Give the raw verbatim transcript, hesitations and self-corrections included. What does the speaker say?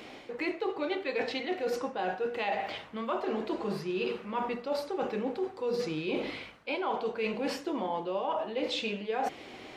Pacchetto con il piegaciglia che ho scoperto è che non va tenuto così, ma piuttosto va tenuto così, e noto che in questo modo le ciglia